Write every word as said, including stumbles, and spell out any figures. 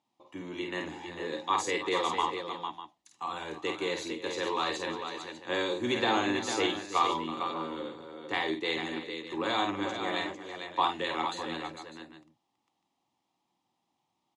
tyylinen asetelma tekee siitä sellaisen hyvin tällainen seikkailun täyteinen. Tulee aina myös mieleen Banderaksen